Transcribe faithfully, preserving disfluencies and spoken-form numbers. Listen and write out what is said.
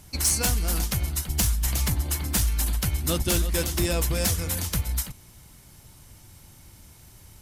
Иксана, но только ты об этом